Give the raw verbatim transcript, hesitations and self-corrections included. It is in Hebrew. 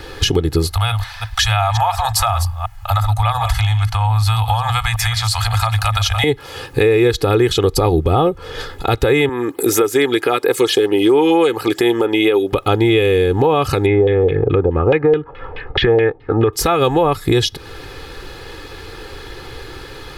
השומנית. זאת אומרת, כשהמוח נוצר, אנחנו כולנו מתחילים בתור זרעון וביצים שזורחים אחד לקראת השני, יש תהליך שנוצר עובר, התאים זזים לקראת איפה שהם יהיו, הם מחליטים אני אני מוח, אני לא יודע מה רגל, כשנוצר המוח יש